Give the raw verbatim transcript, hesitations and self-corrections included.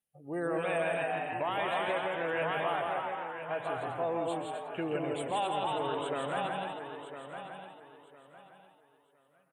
We're a bystander in life, that's as opposed to an expository sermon.